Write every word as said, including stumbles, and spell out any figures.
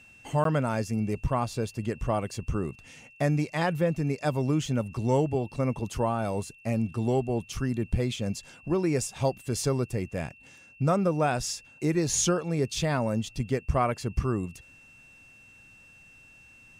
harmonizing the process to get products approved. And the advent and the evolution of global clinical trials and global treated patients really has helped facilitate that. Nonetheless, it is certainly a challenge to get products approved.